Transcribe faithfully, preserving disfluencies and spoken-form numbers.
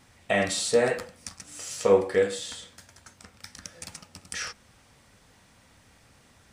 and set focus